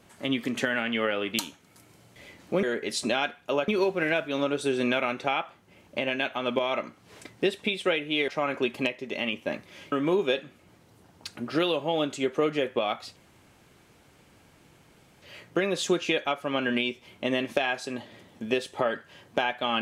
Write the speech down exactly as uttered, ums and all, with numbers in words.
and you can turn on your L E D. When it's not when you open it up, you'll notice there's a nut on top and a nut on the bottom. This piece right here is electronically connected to anything. Remove it, drill a hole into your project box, bring the switch up from underneath, and then fasten this part back on.